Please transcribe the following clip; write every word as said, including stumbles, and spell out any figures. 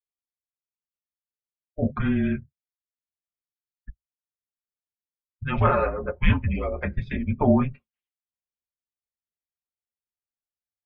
Ok. Nếu mà đặt bếp thì ờ, anh sẽ xỉ với tôi.